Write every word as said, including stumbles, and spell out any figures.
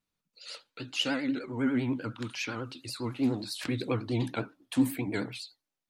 A child wearing a blue shirt is walking on the street holding up two fingers.